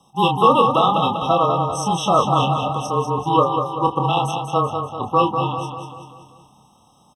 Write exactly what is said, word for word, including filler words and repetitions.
The inverted dominant pedal in the C-sharp minor episodes reveal what the master tone of right means.